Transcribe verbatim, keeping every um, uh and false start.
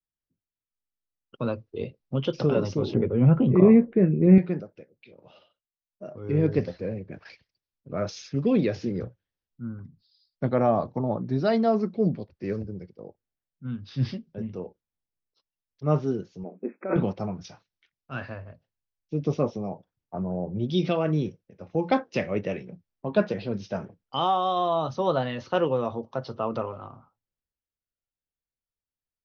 とかだっけもうちょっと高いな気がするけど、よんひゃくえんか。よんひゃくえん、よんひゃくえんだったよ、今日。あよんひゃくえんだったよ、よんひゃくえん。だからすごい安いよ。うん。だから、このデザイナーズコンボって呼んでんだけど、うん。えっと、まず、その、エスカルゴを頼むじゃん。はいはいはい。するとさ、その、あの、右側に、えっと、フォカッチャが置いてあるよ。フォカッチャが表示してあるの。ああ、そうだね。エスカルゴはフォカッチャと合うだろうな。